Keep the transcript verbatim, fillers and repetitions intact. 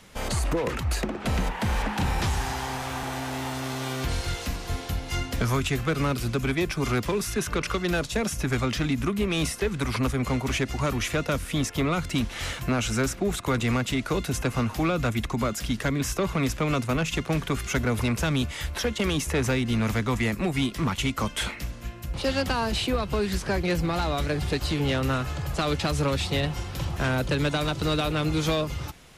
Sport. Wojciech Bernard, dobry wieczór. Polscy skoczkowie narciarscy wywalczyli drugie miejsce w drużynowym konkursie Pucharu Świata w fińskim Lahti. Nasz zespół w składzie Maciej Kot, Stefan Hula, Dawid Kubacki i Kamil Stoch o niespełna dwanaście punktów przegrał z Niemcami. Trzecie miejsce zajęli Norwegowie, mówi Maciej Kot. Myślę, że ta siła po igrzyskach nie zmalała, wręcz przeciwnie, ona cały czas rośnie. Ten medal na pewno dał nam dużo